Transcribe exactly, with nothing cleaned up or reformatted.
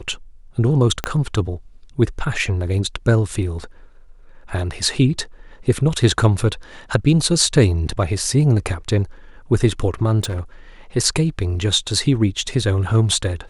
hot and almost comfortable with passion against Belfield, and his heat, if not his comfort, had been sustained by his seeing the captain, with his portmanteau, escaping just as he reached his own homestead.